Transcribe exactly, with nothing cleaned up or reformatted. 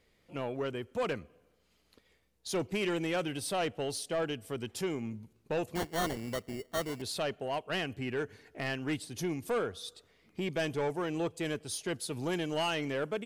know where they put him. So Peter and the other disciples started for the tomb. Both went running, but the other disciple outran Peter and reached the tomb first. He bent over and looked in at the strips of linen lying there, but